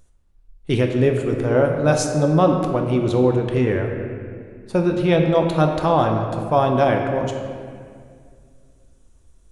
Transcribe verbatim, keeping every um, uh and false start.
He had lived with her less than a month when he was ordered here, so that he had not had time to find out what